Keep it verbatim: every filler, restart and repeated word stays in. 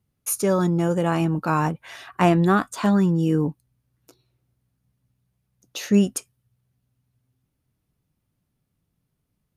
still and know that I am God. I am not telling you treat